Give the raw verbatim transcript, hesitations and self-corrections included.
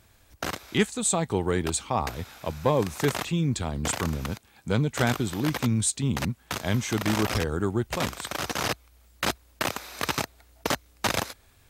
If the cycle rate is high, above fifteen times per minute, then the trap is leaking steam and should be repaired or replaced.